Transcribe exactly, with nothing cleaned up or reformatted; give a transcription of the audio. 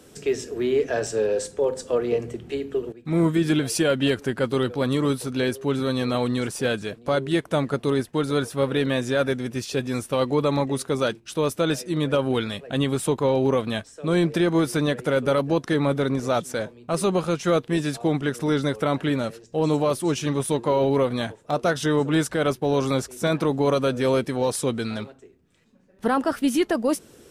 Мы увидели все объекты, которые планируются для использования на универсиаде. По объектам, которые использовались во время Азиады две тысячи одиннадцатого года, могу сказать, что остались ими довольны. Они высокого уровня, но им требуется некоторая доработка и модернизация. Особо хочу отметить комплекс лыжных трамплинов. Он у вас очень высокого уровня, а также его близкая расположенность к центру города делает его особенным. В рамках визита гость